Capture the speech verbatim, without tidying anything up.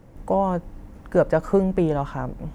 ก็เกือบจะครึ่งปีแล้วครับ